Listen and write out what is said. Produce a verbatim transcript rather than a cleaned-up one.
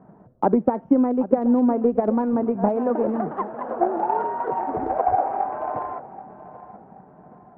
अभी साक्षी मलिक, अनु मलिक, अरमान मलिक भाई लोग हैं ना।